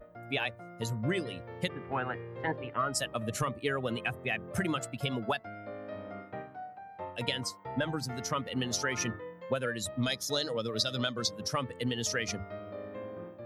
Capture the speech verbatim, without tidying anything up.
F B I has really hit the toilet since the onset of the Trump era, when the F B I pretty much became a weapon against members of the Trump administration, whether it is Mike Flynn or whether it was other members of the Trump administration.